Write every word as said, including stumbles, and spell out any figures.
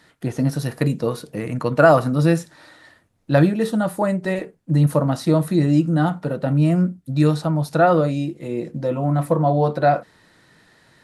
que estén estos escritos eh, encontrados. Entonces, la Biblia es una fuente de información fidedigna, pero también Dios ha mostrado ahí, eh, de alguna forma u otra,